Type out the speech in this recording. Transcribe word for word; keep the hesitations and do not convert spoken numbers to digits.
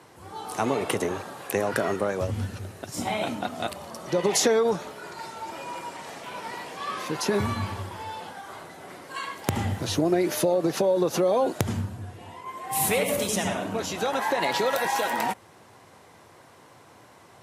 I'm only kidding. They all get on very well. Double two. For Tim. That's one eight four before the throw. fifty-seven. Well, she's on a finish all of a sudden.